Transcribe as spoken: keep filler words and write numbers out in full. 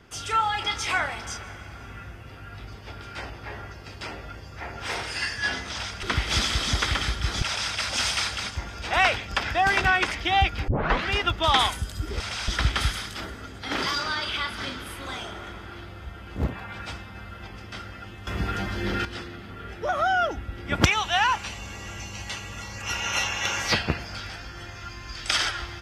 Destroyed a turret. Hey, very nice kick. Give me the ball. An ally has been slain. Woohoo! You feel that?